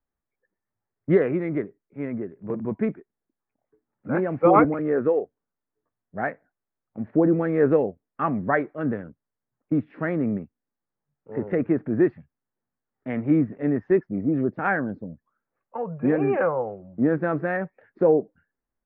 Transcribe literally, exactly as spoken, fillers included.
Yeah, he didn't get it. He didn't get it. But but peep it. Me, I'm forty-one years old, right? I'm forty-one years old. I'm right under him. He's training me to mm. take his position. And he's in his sixties. He's retiring soon. Oh, damn. You understand, you understand what I'm saying? So